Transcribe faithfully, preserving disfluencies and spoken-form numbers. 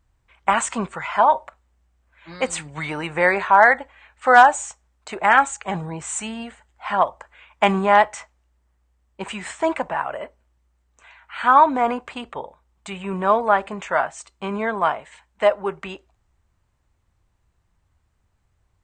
asking for help. Mm. It's really very hard for us to ask and receive help. And yet, if you think about it, how many people do you know, like, and trust in your life that would be